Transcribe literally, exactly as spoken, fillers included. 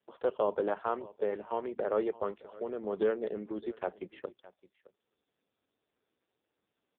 افق قابل حمل به الهامی برای بانک خون مدرن امروزی تبدیل شد.